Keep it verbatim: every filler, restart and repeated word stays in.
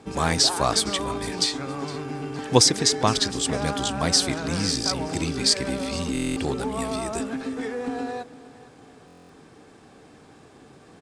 mais faço ultimamente. Você fez parte dos momentos mais felizes e incríveis que vivi em toda a minha vida.